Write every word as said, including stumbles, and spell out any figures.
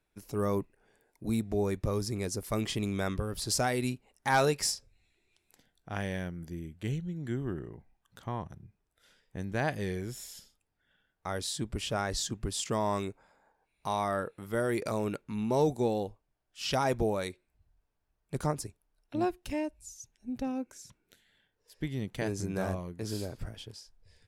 the throat, wee boy posing as a functioning member of society, Alex. I am the gaming guru, Khan. And that is our super shy, super strong, our very own mogul shy boy, Nikonsi. I love cats and dogs. Speaking of cats isn't and that, dogs. Isn't that precious?